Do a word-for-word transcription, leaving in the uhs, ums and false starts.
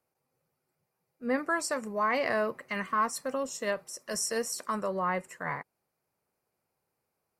Members of Wye Oak and Hospital ships assist on the live track.